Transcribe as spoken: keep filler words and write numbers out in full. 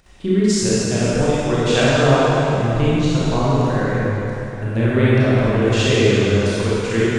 He reached this at a point where the chaparral impinged upon the prairie, and there reigned up under the shade of a dense quick tree.